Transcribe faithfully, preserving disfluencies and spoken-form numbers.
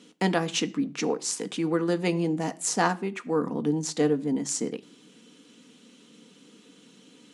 and I should rejoice that you were living in that savage world instead of in a city.